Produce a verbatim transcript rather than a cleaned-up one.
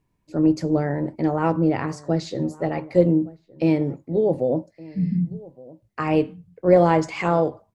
for me to learn and allowed me to ask questions that I couldn't in Louisville. Mm-hmm. I realized how